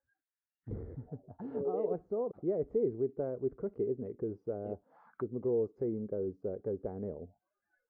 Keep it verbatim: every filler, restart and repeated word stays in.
Oh, I saw that. Yeah, it is with uh, with cricket, isn't it? Because because uh, McGraw's team goes uh, goes downhill.